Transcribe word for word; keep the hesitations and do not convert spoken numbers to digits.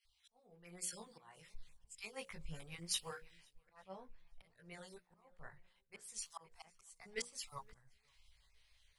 home in his own life. His daily companions were Gretel and Amelia Roper, Missus Lopez and Missus Roper.